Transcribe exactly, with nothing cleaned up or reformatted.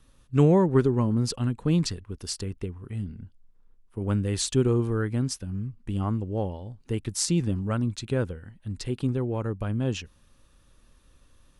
Nor were the Romans unacquainted with the state they were in, for when they stood over against them beyond the wall, they could see them running together and taking their water by measure.